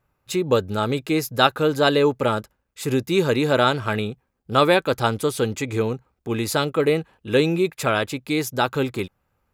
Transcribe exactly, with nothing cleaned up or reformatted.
ची बदनामी केस दाखल जाले उपरांत श्रुती हरिहरान हांणी नव्या कथांचो संच घेवन पुलिसां कडेन लैंगीक छळाची केस दाखल केली.